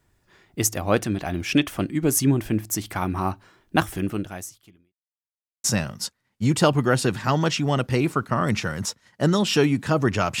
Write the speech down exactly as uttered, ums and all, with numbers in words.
ist er heute mit einem Schnitt von über siebenundfünfzig Kilometer pro Stunde nach fünfunddreißig Kilometern. Sounds. You tell Progressive how much you want to pay for car insurance, and they'll show you coverage options